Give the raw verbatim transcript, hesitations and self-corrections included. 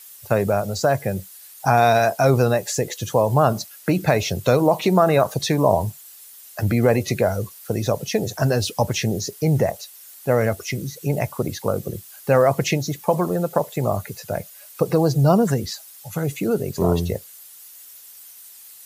I'll tell you about in a second, uh, over the next six to twelve months. Be patient. Don't lock your money up for too long and be ready to go for these opportunities. And there's opportunities in debt. There are opportunities in equities globally. There are opportunities probably in the property market today. But there was none of these, or very few of these mm. last year.